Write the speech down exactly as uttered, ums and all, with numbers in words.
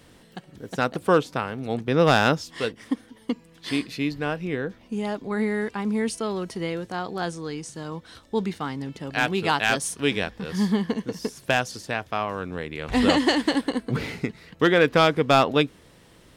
It's not the first time. Won't be the last, but she she's not here. Yep, we're here. I'm here solo today without Leslie, so we'll be fine though, Toby. Absolutely. We got Ab- this. We got this. This is the fastest half hour in radio. So we, we're going to talk about Link